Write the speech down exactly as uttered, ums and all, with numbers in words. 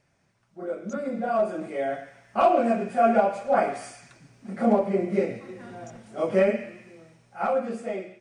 With a million dollars in here, I wouldn't have to tell y'all twice to come up here and get it. Okay? I would just say,